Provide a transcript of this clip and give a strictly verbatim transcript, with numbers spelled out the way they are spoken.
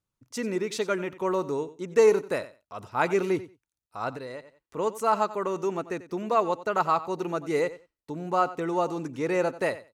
ಹೆಚ್ಚಿನ್ ನಿರೀಕ್ಷೆಗಳ್ನಿಟ್ಕೊಳ್ಳೋದು ಇದ್ದೇ ಇರುತ್ತೆ, ಅದು ಹಾಗಿರ್ಲಿ. ಆದ್ರೆ ಪ್ರೋತ್ಸಾಹ ಕೊಡೋದು ಮತ್ತೆ ತುಂಬಾ ಒತ್ತಡ ಹಾಕೋದ್ರ ಮಧ್ಯೆ ತುಂಬಾ ತೆಳುವಾದ ಒಂದ್ ಗೆರೆ ಇರತ್ತೆ.